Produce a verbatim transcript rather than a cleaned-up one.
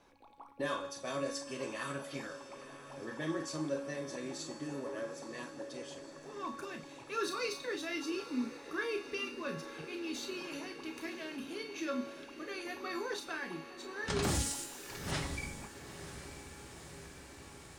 Now it's about us getting out of here. I remembered some of the things I used to do when I was a mathematician. Oh, good. Those oysters I was eating, great big ones. And you see, I had to kind of unhinge them, but I had my horse body, so I